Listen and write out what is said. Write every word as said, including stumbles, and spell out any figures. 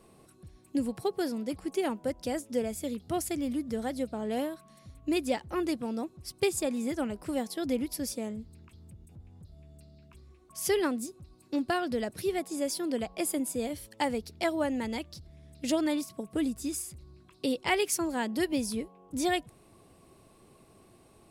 Nous vous proposons d'écouter un podcast de la série Penser les luttes de Radio Parleur, média indépendant spécialisé dans la couverture des luttes sociales. Ce lundi, on parle de la privatisation de la S N C F avec Erwan Manak, journaliste pour Politis, et Alexandra Debézieux, directrice.